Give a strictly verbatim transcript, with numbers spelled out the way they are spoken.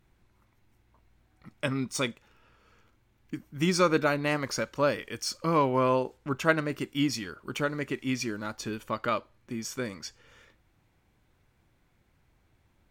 And it's like, these are the dynamics at play. It's, oh, well, we're trying to make it easier. We're trying to make it easier not to fuck up these things.